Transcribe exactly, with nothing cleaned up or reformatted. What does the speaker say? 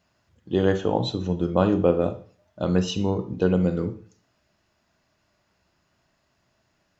Les références vont de Mario Bava à Massimo Dallamano.